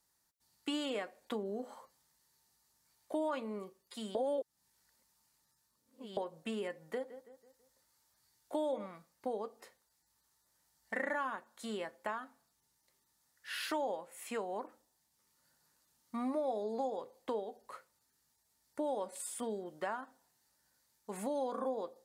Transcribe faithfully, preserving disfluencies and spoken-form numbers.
петух, коньки, обед, компот, ракета, шофер, молоток, посуда, ворот.